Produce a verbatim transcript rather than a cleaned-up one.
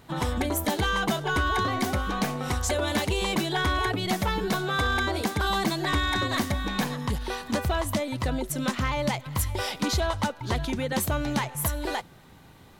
Mister Lover Boy. Say when I give you love, you dey find my money. Oh na na na. The first day you come into my highlight, you show up like you be the sunlight. Sunlight.